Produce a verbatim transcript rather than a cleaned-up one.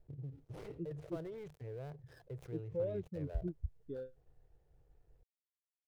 It's funny you say that. It's really funny you say that. Yeah.